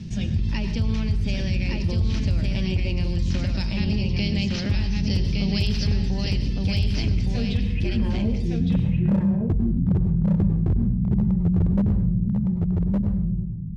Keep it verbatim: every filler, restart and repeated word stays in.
Like, I don't want to say like I, I don't want to say anything of the sort, but having a good night's rest is a way to avoid a way to avoid getting sick. So just